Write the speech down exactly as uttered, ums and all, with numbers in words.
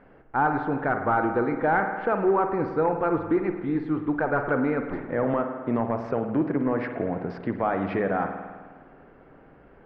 Alisson Carvalho de Alencar chamou a atenção para os benefícios do cadastramento. É uma inovação do Tribunal de Contas que vai gerar